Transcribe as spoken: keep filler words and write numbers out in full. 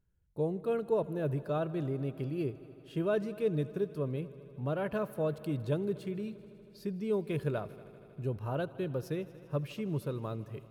कोंकण को अपने अधिकार में लेने के लिए शिवाजी के नेतृत्व में मराठा फ़ौज की जंग छिड़ी सिद्दियों के खिलाफ़, जो भारत में बसे हबशी मुसलमान थे।